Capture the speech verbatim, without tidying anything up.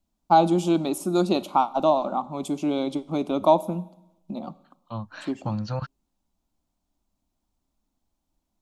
他就是每次都写茶道，然后就是就会得高分那样，嗯，就是。广州